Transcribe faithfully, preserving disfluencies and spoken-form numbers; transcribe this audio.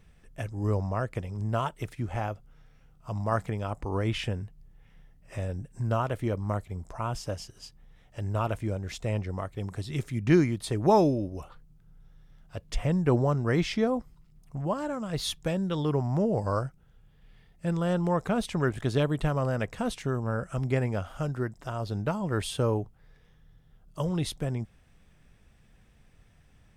at real marketing, not if you have a marketing operation, and not if you have marketing processes, and not if you understand your marketing. Because if you do, you'd say, whoa, a ten to one ratio? Why don't I spend a little more and land more customers? Because every time I land a customer, I'm getting one hundred thousand dollars. So only spending